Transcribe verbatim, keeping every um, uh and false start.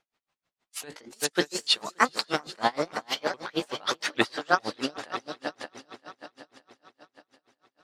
Cette disposition instrumentale est reprise par tous les sous-genres du metal.